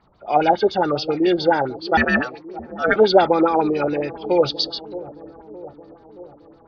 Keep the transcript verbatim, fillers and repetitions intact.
آلت تناسلی زن، زبان عامیانه، تست